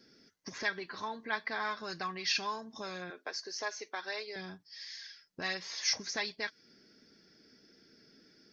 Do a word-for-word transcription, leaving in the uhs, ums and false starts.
pour faire des grands placards dans les chambres, euh, parce que ça, c'est pareil. Euh, bah, je trouve ça hyper